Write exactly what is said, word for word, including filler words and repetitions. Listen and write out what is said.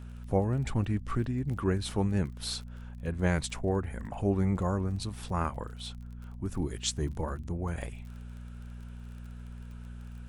Four and twenty pretty and graceful nymphs advanced toward him, holding garlands of flowers, with which they barred the way.